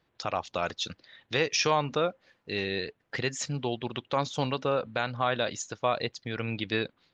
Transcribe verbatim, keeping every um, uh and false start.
taraftar için. Ve şu anda e, kredisini doldurduktan sonra da ben hala istifa etmiyorum gibi